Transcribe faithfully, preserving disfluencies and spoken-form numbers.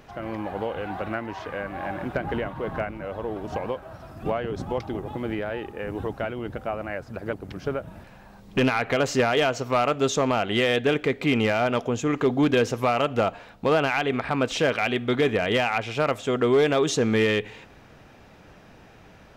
inuu noqdo barnaamij intaan kaliya aan ku ekaan hore u socdo waayo isboortigu wuxuu kamid yahay wuxuu kaalin weyn ka qaadanayaa isdhexgalka bulshada. dhinaca kale siyaaya safaaradda Soomaaliya ee dalka Kenya ana qunsulka guud ee safaaradda Mudane Cali Maxamed Sheekh Cali Bagadi ayaa casho sharaf soo dhaweyn u sameeyay